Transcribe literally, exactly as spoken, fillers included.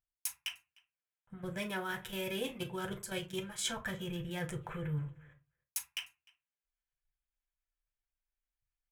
Mũthenya wa kerĩ nĩguo arutwo aingĩ macokagĩrĩria thukuru.